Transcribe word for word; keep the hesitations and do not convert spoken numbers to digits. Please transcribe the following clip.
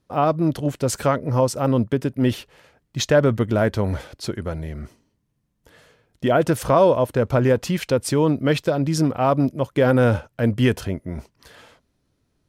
Abend ruft das Krankenhaus an und bittet mich, die Sterbebegleitung zu übernehmen. Die alte Frau auf der Palliativstation möchte an diesem Abend noch gerne ein Bier trinken.